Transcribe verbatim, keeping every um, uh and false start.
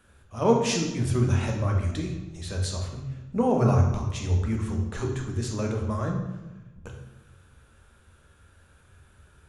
"I won't shoot you through the head, my beauty," he said softly, "nor will I puncture your beautiful coat with this load of mine.